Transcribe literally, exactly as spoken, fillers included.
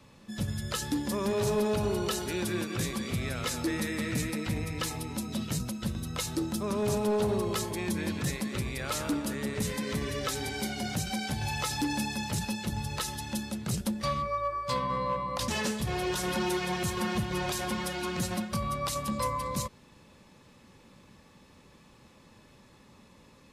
ओ फिर नहीं आते, ओ फिर नहीं आते।